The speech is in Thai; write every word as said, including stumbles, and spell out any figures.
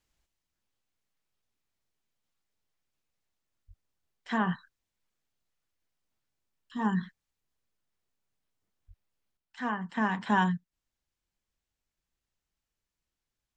ค่ะค่ะค่ะค่ะค่ะ